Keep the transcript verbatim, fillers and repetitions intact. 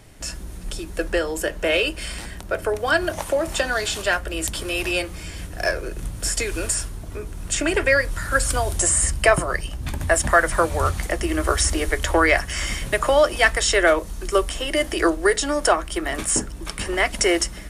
keep the bills at bay. But for one fourth-generation Japanese-Canadian uh, student, she made a very personal discovery as part of her work at the University of Victoria. Nicole Yakashiro located the original documents connected